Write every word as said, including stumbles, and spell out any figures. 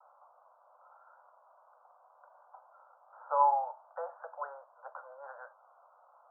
So basically, the community